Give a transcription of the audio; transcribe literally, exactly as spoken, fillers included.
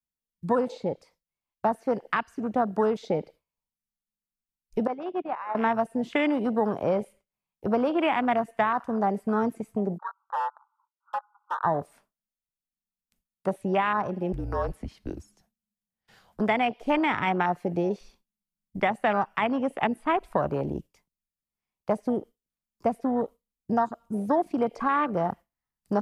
Bullshit. Was für ein absoluter Bullshit. Überlege dir einmal, was eine schöne Übung ist. Überlege dir einmal das Datum deines neunzigsten Geburtstags. Schreib es mal auf. Das Jahr, in dem du neunzig bist. Und dann erkenne einmal für dich, dass da noch einiges an Zeit vor dir liegt. Dass du, dass du noch so viele Tage, noch